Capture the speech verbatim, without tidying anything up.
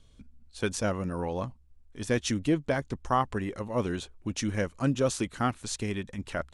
said Savonarola, is that you give back the property of others which you have unjustly confiscated and kept.